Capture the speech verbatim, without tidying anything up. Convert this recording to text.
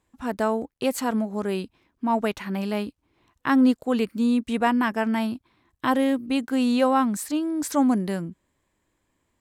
आफादआव H R महरै मावबाय थानायलाय, आंनि कलिगनि बिबान नागारनाय आरो बे गैयैयाव आं स्रिं स्र' मोनदों।